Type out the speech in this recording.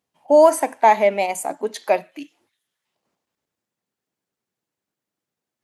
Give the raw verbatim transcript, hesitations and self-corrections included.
हो सकता है मैं ऐसा कुछ करती।